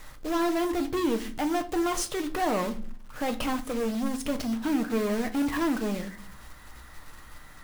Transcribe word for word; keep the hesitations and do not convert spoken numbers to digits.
"Why then the beef, and let the mustard go," cried Catherine, who was getting hungrier and hungrier.